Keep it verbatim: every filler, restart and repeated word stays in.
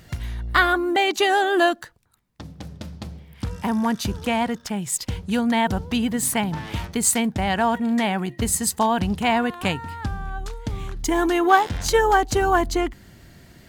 I made you look. And once you get a taste, you'll never be the same. This ain't that ordinary, this is fourteen karat cake. Tell me what you, what you, what you